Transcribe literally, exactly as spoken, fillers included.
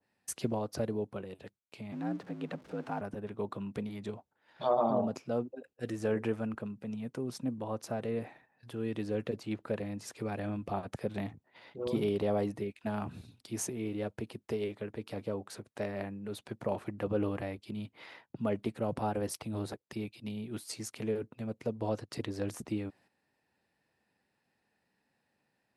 इसके बहुत सारे वो पढ़े रखे हैं ना, जो मैं गिटहब पे बता रहा था तेरे को, कंपनी है जो, हाँ वो हाँ। मतलब रिजल्ट ड्रिवन कंपनी है, तो उसने बहुत सारे जो ये रिजल्ट अचीव कर रहे हैं जिसके बारे में हम बात कर रहे हैं, कि हम्म, एरिया वाइज देखना, कि इस एरिया पे कितने एकड़ पे क्या क्या उग सकता है, एंड उस पे प्रॉफिट डबल हो रहा है कि नहीं, मल्टी क्रॉप हार्वेस्टिंग हो सकती है कि नहीं, उस चीज़ के लिए उसने मतलब बहुत अच्छे रिजल्ट्स दिए।